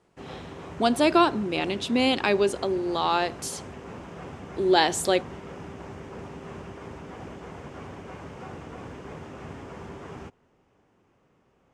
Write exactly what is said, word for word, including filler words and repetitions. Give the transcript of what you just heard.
Once I got management, I was a lot less like